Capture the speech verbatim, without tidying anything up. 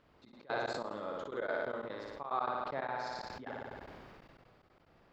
You can catch us on uh, Twitter at Northhands Podcast. Yeah.